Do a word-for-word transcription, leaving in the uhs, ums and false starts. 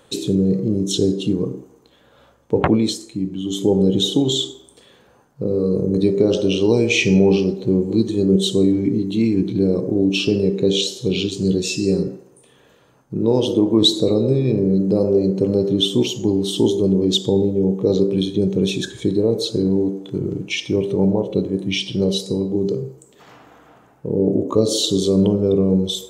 Инициатива. Популистский, безусловно, ресурс, где каждый желающий может выдвинуть свою идею для улучшения качества жизни россиян. Но, с другой стороны, данный интернет-ресурс был создан во исполнение указа президента Российской Федерации от четвёртого марта две тысячи тринадцатого года. Указ за номером